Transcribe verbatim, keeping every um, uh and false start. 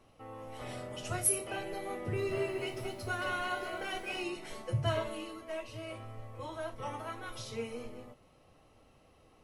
On choisit pas non plus les trottoirs de Manille, de Paris ou d'Alger pour apprendre à marcher.